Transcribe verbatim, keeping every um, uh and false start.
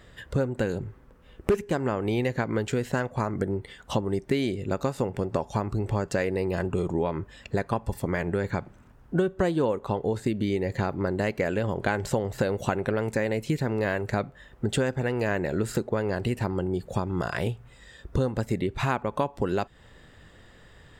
เพิ่มเติมพฤติกรรมเหล่านี้นะครับมันช่วยสร้างความเป็นคอมมูนิตี้แล้วก็ส่งผลต่อความพึงพอใจในงานโดยรวมและก็ performance ด้วยครับโดยประโยชน์ของ โอ ซี บี นะครับมันได้แก่เรื่องของการส่งเสริมขวัญกำลังใจในที่ทำงานครับมันช่วยให้พนักงานเนี่ยรู้สึกว่างานที่ทำมันมีความหมายเพิ่มประสิทธิภาพแล้วก็ผลลัพธ์